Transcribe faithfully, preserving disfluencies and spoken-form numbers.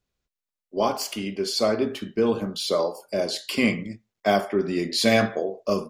Watzke decided to bill himself as king after the example of